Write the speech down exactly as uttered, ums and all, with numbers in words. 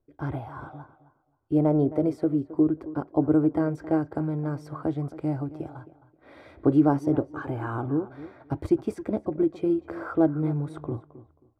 Areál je na ní tenisový kurt a obrovitánská kamenná socha ženského těla. Podívá se do areálu a přitiskne obličej k chladnému sklu.